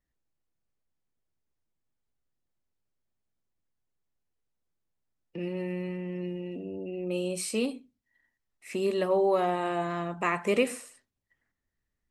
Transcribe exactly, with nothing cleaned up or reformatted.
مم، ماشي. في اللي هو بعترف.